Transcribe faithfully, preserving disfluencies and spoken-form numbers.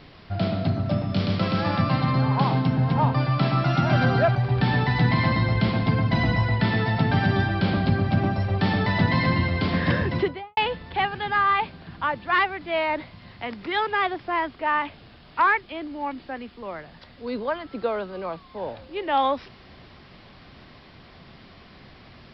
Today, Kevin and I, our driver Dan, and Bill Nye the Science Guy aren't in warm, sunny Florida. We wanted to go to the North Pole. You know,